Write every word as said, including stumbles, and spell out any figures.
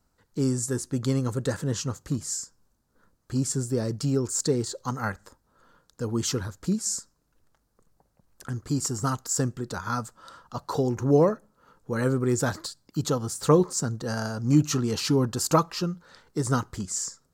is this beginning of a definition of peace. Peace is the ideal state on earth, that we should have peace. And peace is not simply to have a Cold War where everybody's at each other's throats and uh, mutually assured destruction is not peace.